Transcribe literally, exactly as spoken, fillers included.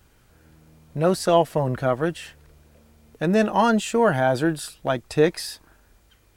no cell phone coverage, and then onshore hazards like ticks,